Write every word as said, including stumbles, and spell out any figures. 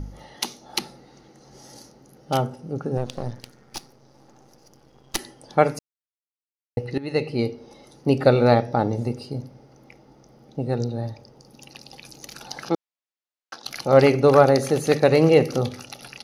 हाथ दुख जाता है, हर चीज़ फिर भी देखिए निकल रहा है पानी, देखिए निकल रहा है। और एक दो बार ऐसे ऐसे करेंगे तो